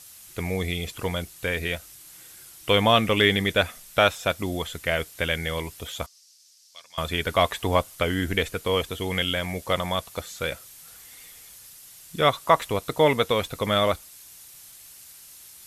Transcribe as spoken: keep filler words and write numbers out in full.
muihin instrumentteihin. Ja toi mandoliini, mitä tässä duossa käyttelen, niin on ollut tuossa varmaan siitä kaksituhattayksitoista suunnilleen mukana matkassa. Ja, ja kaksituhattakolmetoista, kun me alettiin